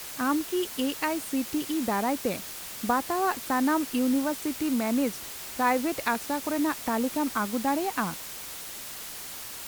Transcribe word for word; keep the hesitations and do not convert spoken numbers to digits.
ᱟᱢ ᱠᱤ ᱮ ᱟᱭ C T E ᱫᱟᱨᱟᱭᱛᱮ ᱵᱟᱛᱟᱣᱟᱜ ᱥᱟᱱᱟᱢ ᱤᱭᱩᱱᱤᱣᱮᱨᱥᱤᱴᱤ ᱢᱮᱱᱮᱡᱰ ᱯᱨᱟᱭᱵᱷᱮᱴ ᱟᱥᱲᱟ ᱠᱚᱨᱮᱱᱟᱜ ᱛᱟᱞᱤᱠᱟᱢ ᱟᱹᱜᱩ ᱫᱟᱲᱮᱭᱟᱜᱼᱟ ?